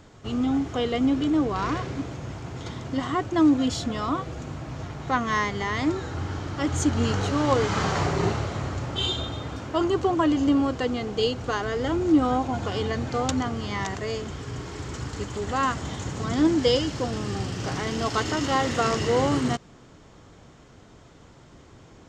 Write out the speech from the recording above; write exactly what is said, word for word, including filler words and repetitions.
Inyong kailan nyo ginawa? Lahat ng wish nyo, pangalan, at signature. Huwag nyo pong kalilimutan yung date para alam nyo kung kailan to nangyari. Di po ba? Kung anong date, kung kaano katagal bago na